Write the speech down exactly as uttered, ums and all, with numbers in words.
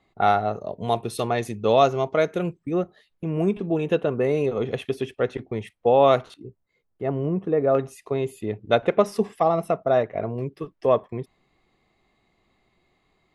a uma pessoa mais idosa, é uma praia tranquila e muito bonita também. As pessoas praticam esporte e é muito legal de se conhecer. Dá até pra surfar lá nessa praia, cara. Muito top. Muito...